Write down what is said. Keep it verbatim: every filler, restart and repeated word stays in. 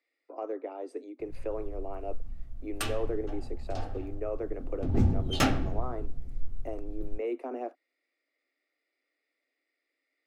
other guys that you can fill in your lineup. You know they're going to be successful. You know they're going to put up big numbers on the line. And you may kind of have